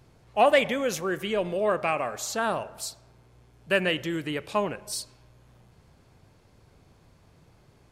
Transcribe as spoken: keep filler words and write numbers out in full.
all they do is reveal more about ourselves than they do the opponents.